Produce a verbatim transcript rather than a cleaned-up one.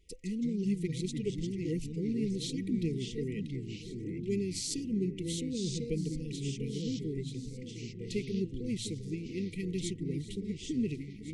The animal life existed upon the Earth only in the secondary period, when a sediment of soil had been deposited by the rivers, taking the place of the incandescent rocks of the primitive.